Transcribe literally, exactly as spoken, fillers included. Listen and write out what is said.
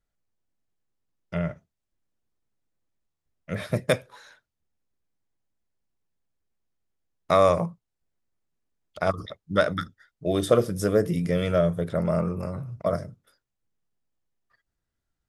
آه. اه. آه، ب... ب... وسلطة الزبادي جميلة على فكرة مع ال- ورق.